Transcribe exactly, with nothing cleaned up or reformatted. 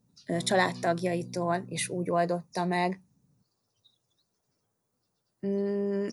családtagjaitól, és úgy oldotta meg.